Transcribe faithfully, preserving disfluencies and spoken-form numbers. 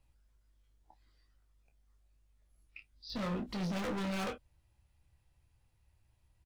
So does that rule out